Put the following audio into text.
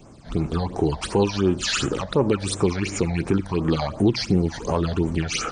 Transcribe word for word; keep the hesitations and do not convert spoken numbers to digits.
w tym roku otworzyć, a to będzie z korzyścią nie tylko dla uczniów, ale również